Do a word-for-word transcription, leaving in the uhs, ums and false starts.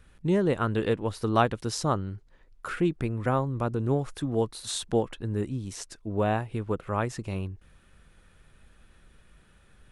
Nearly under it was the light of the sun, creeping round by the north towards the spot in the east, where he would rise again.